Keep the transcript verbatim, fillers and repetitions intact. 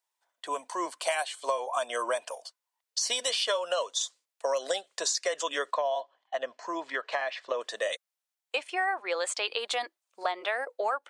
to improve cash flow on your rentals. See the show notes for a link to schedule your call and improve your cash flow today. If you're a real estate agent, lender, or